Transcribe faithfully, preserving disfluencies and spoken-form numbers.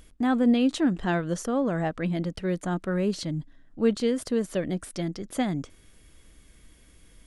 Now the nature and power of the soul are apprehended through its operation, which is to a certain extent its end.